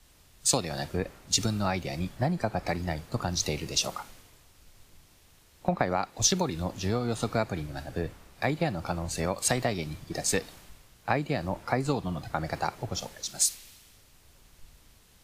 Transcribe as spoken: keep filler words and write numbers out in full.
そうではなく、自分のアイデアに何かが足りないと感じているでしょうか。今回はおしぼりの需要予測アプリに学ぶアイデアの可能性を最大限に引き出すアイデアの解像度の高め方をご紹介します。